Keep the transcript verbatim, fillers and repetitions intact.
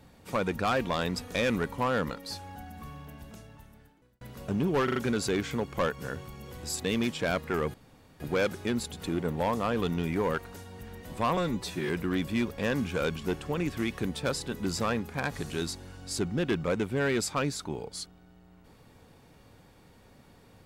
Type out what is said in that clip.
By the guidelines and requirements. A new organizational partner, the S N A M I chapter of Webb Institute in Long Island, New York, volunteered to review and judge the twenty-three contestant design packages submitted by the various high schools.